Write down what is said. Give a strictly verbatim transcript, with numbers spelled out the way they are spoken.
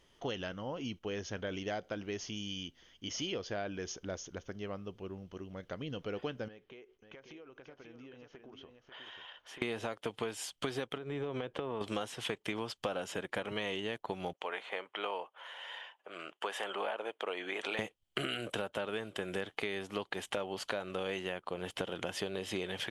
cuela, ¿no? Y pues en realidad tal vez y, y sí, o sea, les, las, la están llevando por un, por un mal camino. Pero cuéntame, ¿qué, qué ha sido lo que has aprendido en este curso? Sí, exacto, pues, pues he aprendido métodos más efectivos para acercarme a ella, como por ejemplo, mm, pues en lugar de prohibirle, tratar de entender qué es lo que está buscando ella con estas relaciones y en efecto